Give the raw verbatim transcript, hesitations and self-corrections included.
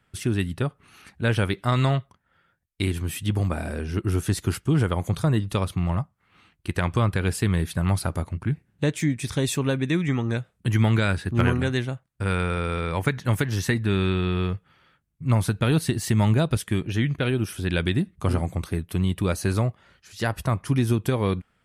aussi aux éditeurs. Là, j'avais un an et je me suis dit bon bah je, je fais ce que je peux. J'avais rencontré un éditeur à ce moment-là qui était un peu intéressé, mais finalement ça a pas conclu. Là, tu tu travailles sur de la B D ou du manga? Du manga à cette période. Du manga déjà. Euh, en fait, en fait, j'essaye de. Non, cette période, c'est, c'est manga parce que j'ai eu une période où je faisais de la B D quand mmh. j'ai rencontré Tony et tout à seize ans. Je me suis dit ah putain, tous les auteurs